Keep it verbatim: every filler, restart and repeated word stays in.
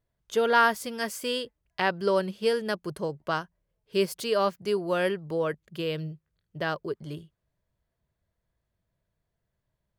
ꯆꯣꯂꯥꯁꯤꯡ ꯑꯁꯤ ꯑꯦꯕꯂꯣꯟ ꯍꯤꯜꯅ ꯄꯨꯊꯣꯛꯄ history of the world ꯕꯣꯔꯗ ꯒꯦꯝꯗ ꯎꯠꯂꯤ꯫